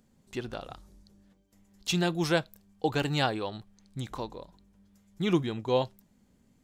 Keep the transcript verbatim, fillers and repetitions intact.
Pierdala. Ci na górze ogarniają nikogo. Nie lubią go.